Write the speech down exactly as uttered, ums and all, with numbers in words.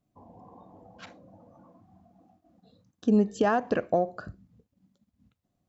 кинотеатр ок